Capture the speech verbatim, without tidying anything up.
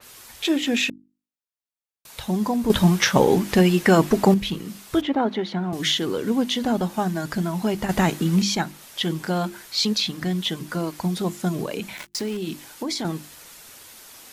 这就是同工不同酬的一个不公平。不知道就相安无事了，如果知道的话呢，可能会大大影响整个心情跟整个工作氛围。所以我想